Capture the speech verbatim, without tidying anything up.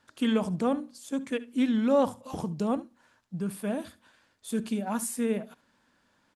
qu'il leur donne ce qu'il leur ordonne de faire, ce qui est assez